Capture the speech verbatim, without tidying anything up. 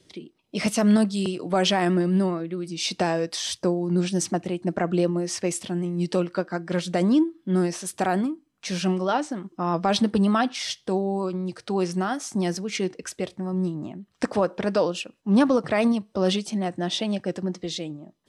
три. И хотя многие уважаемые мною люди считают, что нужно смотреть на проблемы своей страны не только как гражданин, но и со стороны, чужим глазом, важно понимать, что никто из нас не озвучивает экспертного мнения. Так вот, продолжу. У меня было крайне положительное отношение к этому движению.